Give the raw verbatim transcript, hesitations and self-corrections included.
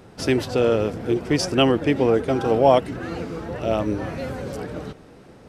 Seems to increase the number of people that come to the walk. Um,